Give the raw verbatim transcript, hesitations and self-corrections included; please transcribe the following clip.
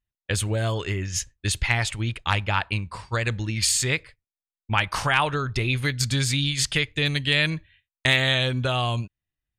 as well as this past week, I got incredibly sick. My Crowder-Davids disease kicked in again. And um,